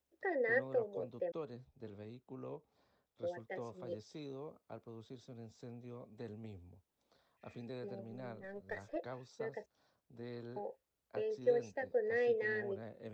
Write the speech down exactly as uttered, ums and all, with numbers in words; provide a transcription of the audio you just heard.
Uno de los conductores del vehículo resultó fallecido al producirse un incendio del mismo. A fin de determinar las causas del accidente, así como una